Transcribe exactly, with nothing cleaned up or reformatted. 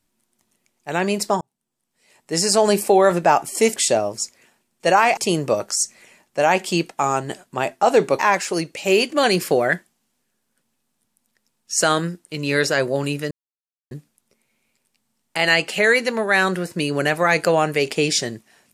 And I mean small. This is only four of about fifty shelves that I, teen books, that I keep on my other book. I actually paid money for. Some in years I won't even. And I carry them around with me whenever I go on vacation.